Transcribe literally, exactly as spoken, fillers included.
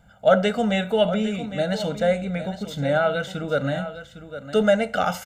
और देखो मेरे को अभी मैंने सोचा है कि मेरे को कुछ नया अगर शुरू करना है तो मैंने काफी